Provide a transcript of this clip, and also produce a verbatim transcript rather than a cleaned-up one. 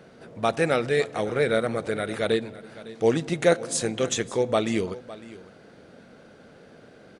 baten alde aurrera eramaten ari garen politikak sendotzeko balio.